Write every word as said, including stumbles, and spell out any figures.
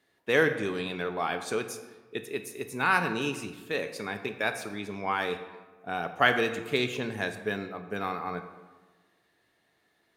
they're doing in their lives. So it's it's it's it's not an easy fix, and I think that's the reason why uh, private education has been been on on a